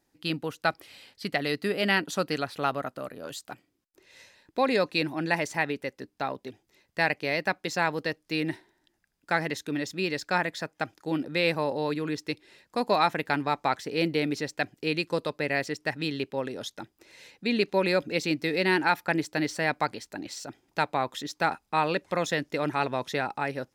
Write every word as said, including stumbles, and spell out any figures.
kimpusta. Sitä löytyy enää sotilaslaboratorioista. Poliokin on lähes hävitetty tauti. Tärkeä etappi saavutettiin kahdeskymmenesviides kahdeksatta kun W H O julisti koko Afrikan vapaaksi endeemisestä eli kotoperäisestä villipoliosta. Villipolio esiintyy enää Afganistanissa ja Pakistanissa. Tapauksista alle prosentti on halvauksia aiheuttavia.